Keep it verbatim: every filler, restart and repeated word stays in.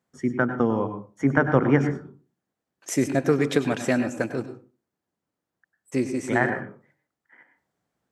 sin tanto, sin tanto riesgo. Sí, tantos bichos marcianos, tantos. Sí, sí, sí. Claro.